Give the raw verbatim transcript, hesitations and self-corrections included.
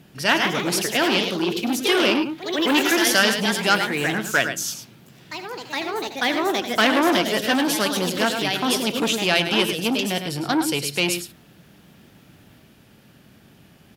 Exactly what Mister Elliot believed he was doing when he criticized Miz Guthrie and her friends. Ironic, ironic, ironic, that, ironic that feminists like Miz Guthrie constantly push the idea that the internet is an unsafe space